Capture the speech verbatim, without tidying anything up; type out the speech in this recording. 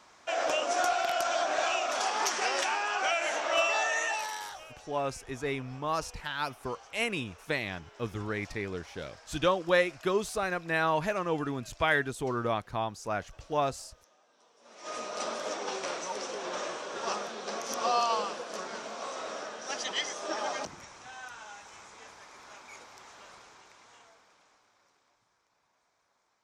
Plus is a must-have for any fan of The Ray Taylor Show. So don't wait. Go sign up now. Head on over to inspireddisorder.com slash plus.